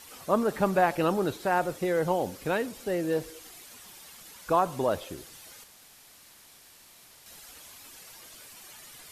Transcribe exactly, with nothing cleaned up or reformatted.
I'm going to come back and I'm going to Sabbath here at home. Can I just say this? God bless you.